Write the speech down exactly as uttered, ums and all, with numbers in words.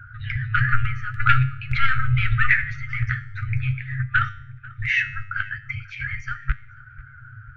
akomeza avuga ko ibyo yaboneye muri jenoside byatumye bishoboka atekereza ko